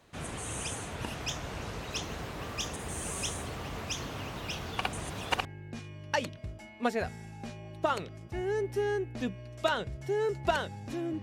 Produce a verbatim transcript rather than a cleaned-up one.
はい、間違えた。パントゥントゥントゥパントゥンパントゥン